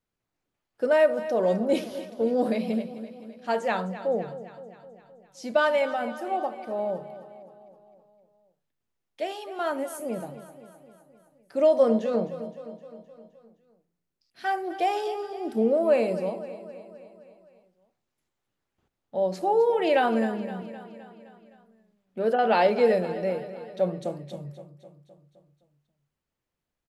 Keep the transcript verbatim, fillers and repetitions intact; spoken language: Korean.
그날부터 런닝 동호회에 가지 않고 집안에만 틀어박혀 게임만 했습니다. 그러던 중 한 게임 동호회에서 어, 소울이라는 여자를 알게 되는데 점점점